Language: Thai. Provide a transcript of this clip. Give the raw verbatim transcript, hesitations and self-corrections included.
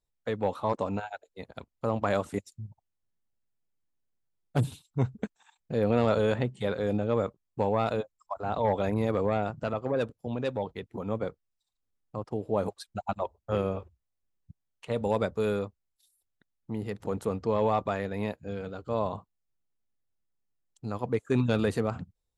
ไปบอกเขาต่อหน้าอะไรเงี้ยครับก็ต้องไปออฟฟิศเออก็ต้องแบบเออให้เกียรติเออแล้วก็แบบบอกว่าเออขอลาออกอะไรเงี้ยแบบว่าแต่เราก็ไม่ได้คงไม่ได้บอกเหตุผลว่าแบบเราถูกหวยหกสิบล้านหรอกเออแค่บอกว่าแบบเออมีเหตุผลส่วนตัวว่าไปอะไรเงี้ยเออแล้วก็เราก็ไปขึ้นเงินเลยใช่ปะ